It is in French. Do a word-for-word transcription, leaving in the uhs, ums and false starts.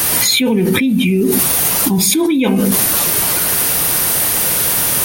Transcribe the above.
sur le prie-dieu en souriant.